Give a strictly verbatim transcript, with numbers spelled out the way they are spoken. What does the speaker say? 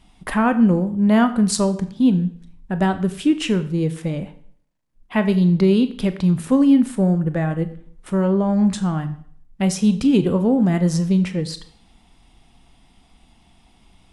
Cardinal now consulted him about the future of the affair, having indeed kept him fully informed about it for a long time, as he did of all matters of interest.